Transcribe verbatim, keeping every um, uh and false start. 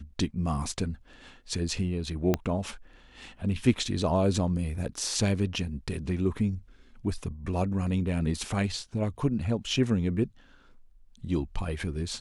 Dick Marston," says he as he walked off, and he fixed his eyes on me, that savage and deadly looking, with the blood running down his face, that I couldn't help shivering a bit. "You'll pay for this,"